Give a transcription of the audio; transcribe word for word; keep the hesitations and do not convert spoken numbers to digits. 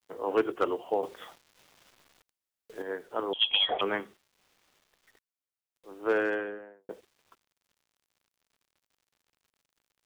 הוריד את הלוחות. על ראשונים. ו...